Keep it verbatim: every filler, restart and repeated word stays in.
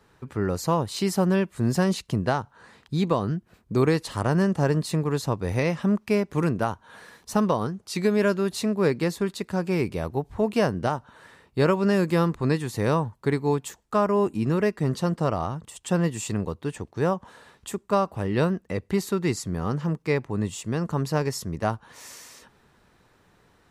불러서 시선을 분산시킨다. 이 번 노래 잘하는 다른 친구를 섭외해 함께 부른다. 삼 번 지금이라도 친구에게 솔직하게 얘기하고 포기한다. 여러분의 의견 보내주세요. 그리고 축가로 이 노래 괜찮더라 추천해주시는 것도 좋고요. 축가 관련 에피소드 있으면 함께 보내주시면 감사하겠습니다.